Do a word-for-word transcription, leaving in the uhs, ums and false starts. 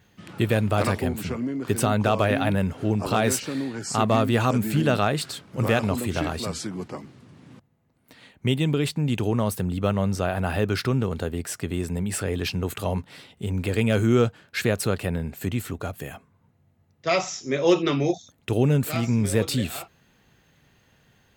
Wir werden weiterkämpfen. Wir zahlen dabei einen hohen Preis, aber wir haben viel erreicht und werden noch viel erreichen. Medien berichten, die Drohne aus dem Libanon sei eine halbe Stunde unterwegs gewesen im israelischen Luftraum. In geringer Höhe, schwer zu erkennen für die Flugabwehr. Drohnen fliegen sehr tief.